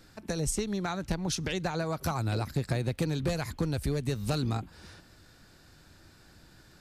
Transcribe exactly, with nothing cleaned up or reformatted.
حتى الاسامي معناتها مش بعيدة على واقعنا الحقيقة. إذا كان البارح كنا في وادي الظلمة